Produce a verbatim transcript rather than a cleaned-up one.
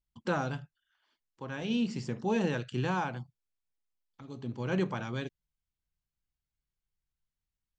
Estar, por ahí, si se puede, alquilar algo temporario para ver.